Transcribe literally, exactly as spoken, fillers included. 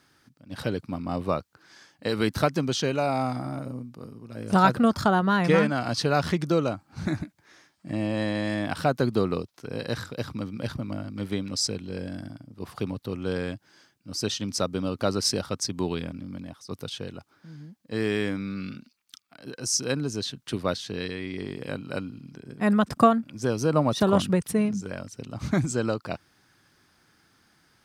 אני חלק מהמאבק. והתחלתם בשאלה, אולי... זרקנו אותך למים, כן, אה? השאלה הכי גדולה. אחת הגדולות, איך, איך, איך מביאים נושא והופכים אותו לנושא שנמצא במרכז השיח הציבורי, אני מניח, זאת השאלה. Mm-hmm. אז אין לזה תשובה ש... על, על... אין מתכון? זהו, זה לא מתכון. שלוש ביצים? זהו, זה לא, זה לא כך.